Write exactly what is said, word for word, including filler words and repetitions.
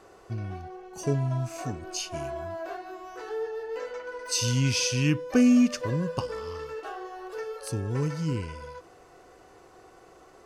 空负情。几时悲重把，昨夜